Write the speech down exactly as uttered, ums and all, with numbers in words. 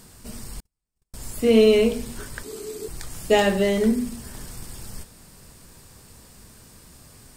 six, seven,